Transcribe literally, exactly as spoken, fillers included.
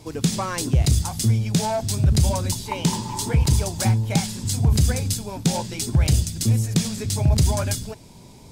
to find yet. I'll free you all from the ball and chain. These radio rap cats are too afraid to involve their brains. This is music from a broader plane.